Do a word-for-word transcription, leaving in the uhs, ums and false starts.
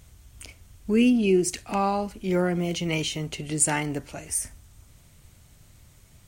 We used all your imagination to design the place.